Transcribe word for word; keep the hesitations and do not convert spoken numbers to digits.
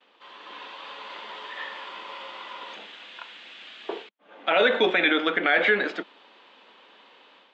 Another cool thing to do with liquid nitrogen is to